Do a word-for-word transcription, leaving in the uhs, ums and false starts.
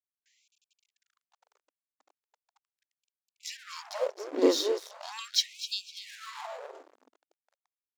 лежит.